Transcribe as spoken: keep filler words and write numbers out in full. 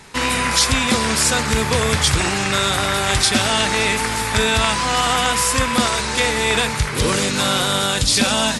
संग वो छूना चाहे आसमां के रंग उड़ना चाहे।